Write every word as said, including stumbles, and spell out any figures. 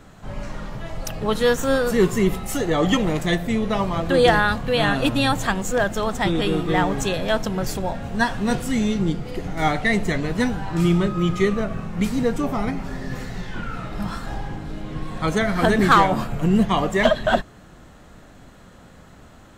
我觉得是只有自己吃了用了才 feel 到吗？对呀、啊，对呀、啊嗯，一定要尝试了之后才可以了解对对对要怎么说。那那至于你啊、呃、刚才讲的，这样你们你觉得李毅的做法呢？好像好像你讲很好这样。